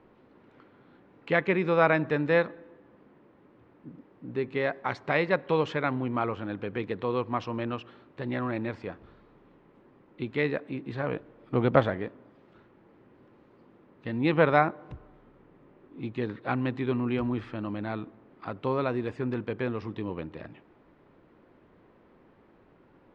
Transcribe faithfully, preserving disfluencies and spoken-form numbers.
que ha querido dar a entender de que hasta ella todos eran muy malos en el P P y que todos más o menos tenían una inercia. Y que ella, y, y sabe, lo que pasa que, que ni es verdad y que han metido en un lío muy fenomenal a toda la dirección del P P en los últimos veinte años.